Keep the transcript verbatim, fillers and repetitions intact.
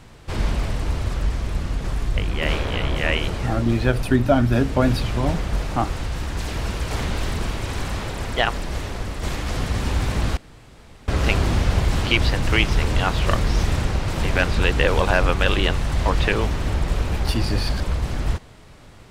Ay, ay, ay, ay. Uh, these have three times the hit points as well? Huh. Yeah. I think it keeps increasing Astrox. Eventually they will have a million or two. Jesus.